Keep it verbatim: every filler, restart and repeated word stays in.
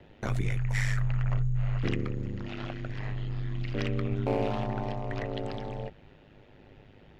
na věč.